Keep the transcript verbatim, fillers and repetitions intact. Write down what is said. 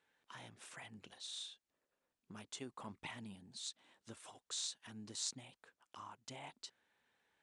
I am friendless. My two companions, the fox and the snake, are dead.